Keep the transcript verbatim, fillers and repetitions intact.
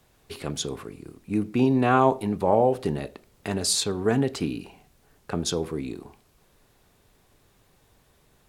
comes over you. You've been now involved in it, and a serenity comes over you.